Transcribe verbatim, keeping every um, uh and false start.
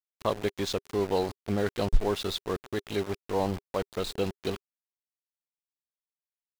public disapproval, American forces were quickly withdrawn by President Bill